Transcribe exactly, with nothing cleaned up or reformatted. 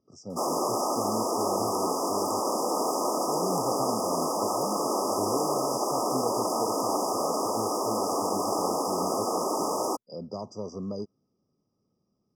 percent of dat was een mee